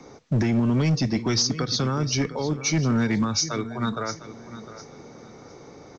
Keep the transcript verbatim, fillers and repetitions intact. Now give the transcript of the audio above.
Dei monumenti di questi personaggi oggi non è rimasta alcuna traccia.